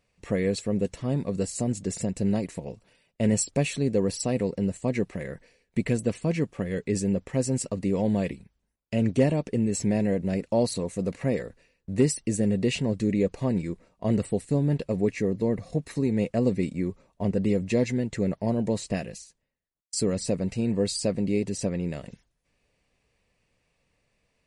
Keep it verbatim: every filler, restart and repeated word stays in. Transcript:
Prayers from the time of the sun's descent to nightfall, and especially the recital in the Fajr prayer, because the Fajr prayer is in the presence of the Almighty. And get up in this manner at night also for the prayer. This is an additional duty upon you, on the fulfillment of which your Lord hopefully may elevate you on the Day of Judgment to an honorable status. Surah seventeen, verse seventy-eight to seventy-nine.